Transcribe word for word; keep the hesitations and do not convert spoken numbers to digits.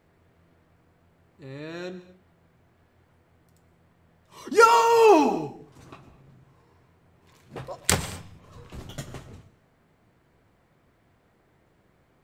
And yo!